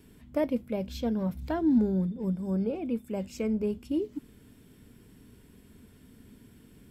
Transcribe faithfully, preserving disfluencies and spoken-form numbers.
the reflection of the moon, उन्होंने reflection देखी